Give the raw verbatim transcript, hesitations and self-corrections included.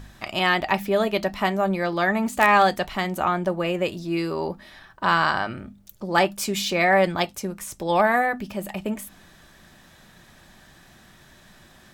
And I feel like it depends on your learning style. It depends on the way that you um, like to share and like to explore, because I think